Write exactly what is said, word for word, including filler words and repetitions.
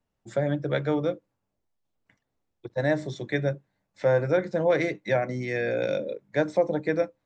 وفاهم انت بقى الجو ده، وتنافس وكده. فلدرجه ان هو ايه يعني، آه، جت فتره كده